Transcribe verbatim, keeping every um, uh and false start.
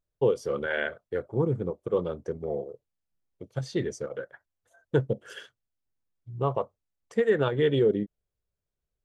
そうですよね。いや、ゴルフのプロなんてもう、おかしいですよ、あれ。なんか、手で投げるより